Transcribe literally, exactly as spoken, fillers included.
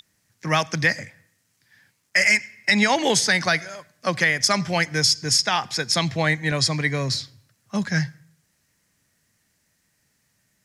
throughout the day. And, and you almost think like, okay, at some point this, this stops. At some point, you know, somebody goes, okay.